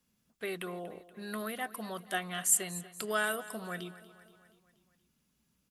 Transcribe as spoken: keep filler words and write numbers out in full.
pero no era como tan acentuado como el